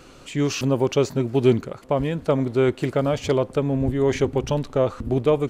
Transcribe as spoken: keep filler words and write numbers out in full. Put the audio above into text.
już w nowoczesnych budynkach. Pamiętam, gdy kilkanaście lat temu mówiło się o początkach budowy